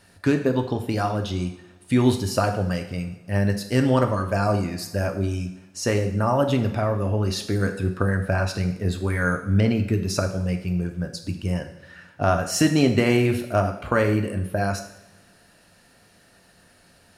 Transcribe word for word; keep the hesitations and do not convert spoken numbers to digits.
Good biblical theology fuels disciple making, and it's in one of our values that we say acknowledging the power of the Holy Spirit through prayer and fasting is where many good disciple making movements begin. Uh, Sydney and Dave uh, prayed and fasted